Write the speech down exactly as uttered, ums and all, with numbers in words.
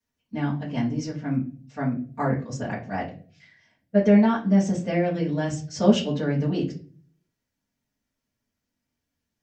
Now, again, these are from, from articles that I've read, but they're not necessarily less social during the week.